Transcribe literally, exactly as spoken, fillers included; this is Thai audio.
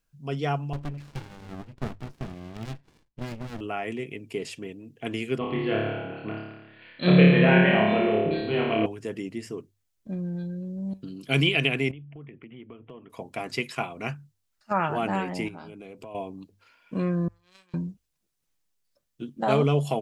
มายำเอาไลค์เรียก engagement อันนี้ก็ต้องพิจารณานะถ้าเป็นไปได้ไม่เอามาลงไม่เอามาลงจะดีที่สุดอืมอันนี้อันนี้อันนี้พูดถึงพิธีเบื้องต้นของการเช็คข่าวนะว่าไหนจริงอันไหนปลอมอืมแล้วแล้วของ